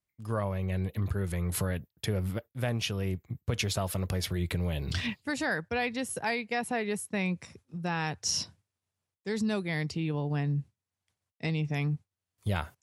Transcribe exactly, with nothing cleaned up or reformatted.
growing and improving for it to ev- eventually put yourself in a place where you can win. For sure. But I just, I guess I just think that there's no guarantee you will win anything. Yeah.